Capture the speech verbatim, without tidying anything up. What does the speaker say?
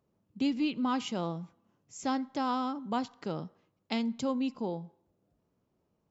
David Marshall Santha Bhaskar and Tommy Koh